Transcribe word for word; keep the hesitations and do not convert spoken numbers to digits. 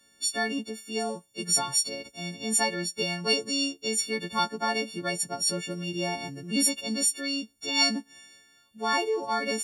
starting to feel exhausted, and Insider's Dan Whately is here to talk about it. He writes about social media and the music industry. Dan, why do artists